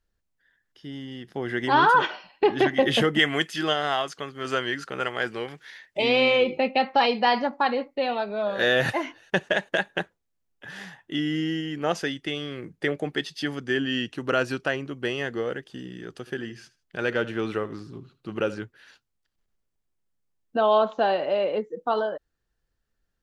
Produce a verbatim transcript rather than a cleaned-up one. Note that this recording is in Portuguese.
Que, pô, joguei muito, Ah, joguei, joguei muito de Lan House com os meus amigos quando era mais novo. E eita, que a tua idade apareceu agora. é, e nossa, e tem tem um competitivo dele que o Brasil tá indo bem agora que eu tô feliz. É legal de ver os jogos do, do Brasil. Nossa, é, esse- fala,